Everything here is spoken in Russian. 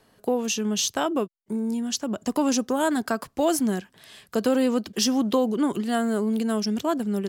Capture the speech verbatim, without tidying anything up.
такого же масштаба, не масштаба, такого же плана, как Познер, которые вот живут долго, ну, Лиана Лунгина уже умерла давно,